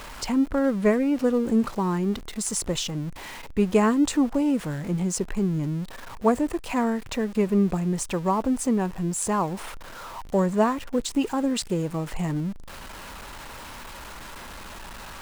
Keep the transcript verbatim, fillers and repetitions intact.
temper very little inclined to suspicion, began to waver in his opinion whether the character given by Mister Robinson of himself, or that which the others gave of him,